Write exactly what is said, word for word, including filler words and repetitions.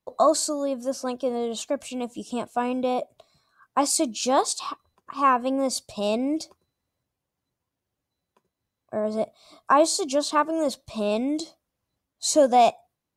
I'll also leave this link in the description if you can't find it. I suggest ha having this pinned. Where is it? I suggest having this pinned so that